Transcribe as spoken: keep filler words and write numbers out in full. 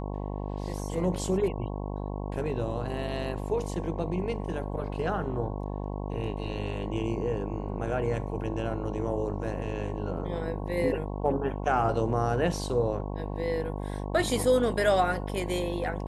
Sì, sì. Sono obsoleti, capito? Eh, forse probabilmente tra qualche anno eh, li- eh, magari ecco, prenderanno di nuovo il, ve- eh, No, è il, il vero, buon mercato, ma adesso è vero. Poi ci sono però anche dei,